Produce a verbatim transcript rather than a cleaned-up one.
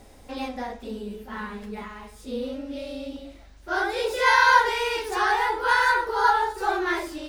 远的地方呀，心里风景秀丽，草原广阔，充满希